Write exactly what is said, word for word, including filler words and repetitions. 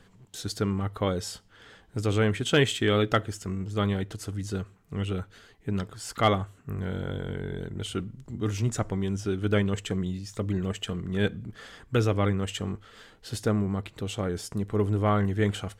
system macOS zdarzają się częściej, ale i tak jestem zdania i to, co widzę, że jednak skala, yy, znaczy różnica pomiędzy wydajnością i stabilnością, nie, bezawaryjnością systemu Macintosha jest nieporównywalnie większa w,